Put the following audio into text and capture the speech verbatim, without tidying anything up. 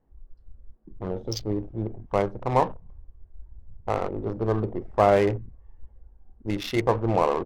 Let's just wait for the liquid file to come up. I'm just going to liquify the shape of the model